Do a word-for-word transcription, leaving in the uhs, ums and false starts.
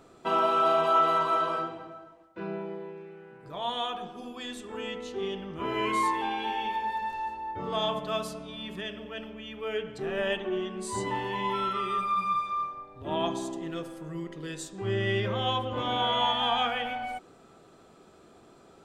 God, who is rich in mercy, loved us even when we were dead in sin, lost in a fruitless way of life.